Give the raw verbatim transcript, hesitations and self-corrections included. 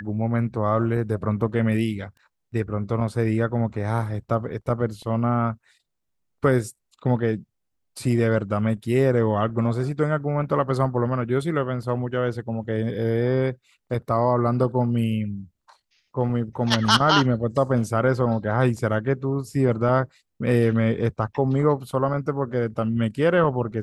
algún momento hable, de pronto que me diga, de pronto no se diga como que, ah, esta, esta persona, pues como que si de verdad me quiere o algo. No sé si tú en algún momento la persona, por lo menos yo sí lo he pensado muchas veces, como que he estado hablando con mi, con mi, con mi animal y me he puesto a pensar eso, como que, ay, ¿será que tú si verdad eh, me, estás conmigo solamente porque también me quieres o porque